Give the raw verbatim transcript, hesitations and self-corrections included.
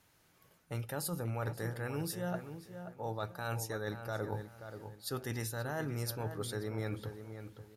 En caso de muerte, renuncia o vacancia del cargo, se utilizará el mismo procedimiento.